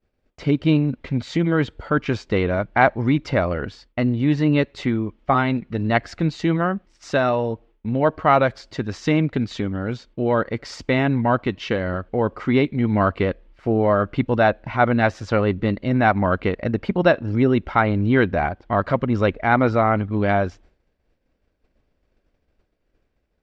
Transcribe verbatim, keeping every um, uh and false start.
taking consumers' purchase data at retailers and using it to find the next consumer, sell more products to the same consumers, or expand market share or create new market for people that haven't necessarily been in that market. And the people that really pioneered that are companies like Amazon, who has